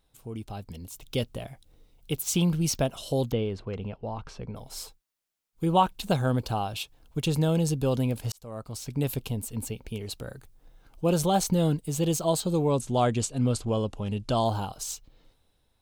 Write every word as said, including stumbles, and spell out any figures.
forty-five minutes to get there. It seemed we spent whole days waiting at walk signals. We walked to the Hermitage, which is known as a building of historical significance in Saint Petersburg. What is less known is that it is also the world's largest and most well-appointed dollhouse.